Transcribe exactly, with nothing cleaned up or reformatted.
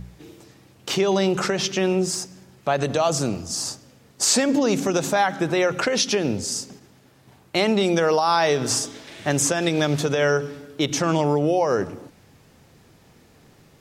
killing Christians by the dozens, simply for the fact that they are Christians, ending their lives and sending them to their eternal reward.